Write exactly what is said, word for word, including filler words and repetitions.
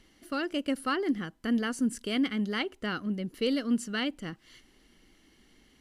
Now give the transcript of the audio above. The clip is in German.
die Folge gefallen hat, dann lass uns gerne ein Like da und empfehle uns weiter.